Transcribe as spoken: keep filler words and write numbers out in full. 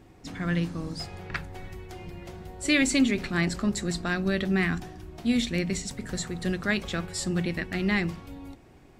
Paralegals. Serious injury clients come to us by word of mouth. Usually this is because we've done a great job for somebody that they know.